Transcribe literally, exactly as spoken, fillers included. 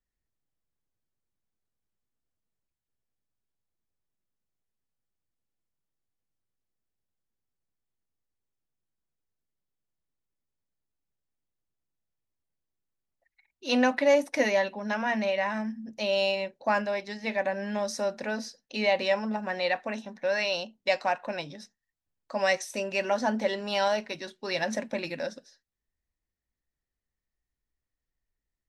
¿Y no crees que de alguna manera, eh, cuando ellos llegaran nosotros, idearíamos la manera, por ejemplo, de, de acabar con ellos? Como de extinguirlos ante el miedo de que ellos pudieran ser peligrosos.